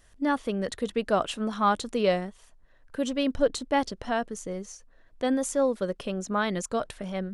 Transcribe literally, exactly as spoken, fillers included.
Nothing that could be got from the heart of the earth could have been put to better purposes than the silver the king's miners got for him.